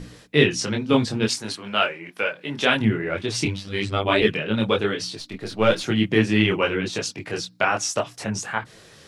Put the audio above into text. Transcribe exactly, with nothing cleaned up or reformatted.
is. I mean, long-term listeners will know that in January, I just seem to lose my way a bit. I don't know whether it's just because work's really busy or whether it's just because bad stuff tends to happen